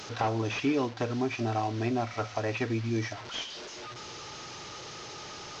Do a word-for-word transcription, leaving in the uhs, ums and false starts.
A taula així, el terme generalment es refereix a videojocs.